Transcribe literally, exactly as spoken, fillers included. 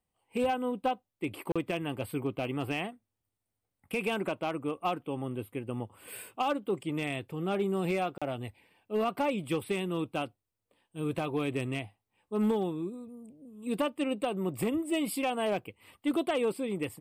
部屋の歌って聞こえたりなんかすることありません？経験ある方ある、あると思うんですけれども、ある時ね、隣の部屋からね、若い女性の歌、歌声でね、もう、歌ってる歌はもう全然知らないわけ。ということは要するにです